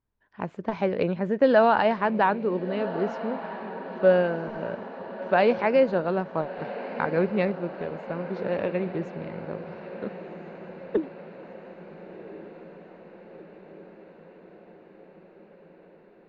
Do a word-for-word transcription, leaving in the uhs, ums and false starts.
حسيتها حلوة، يعني حسيت اللي هو اي حد عنده اغنية باسمه في في اي حاجة يشغلها في فرح. عجبتني اوي الفكرة، بس انا مفيش اي اغاني باسمي يعني طبعا.